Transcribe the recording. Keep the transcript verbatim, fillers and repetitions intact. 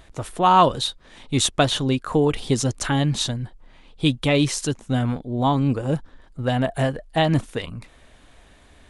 The flowers especially caught his attention. He gazed at them longer than at anything.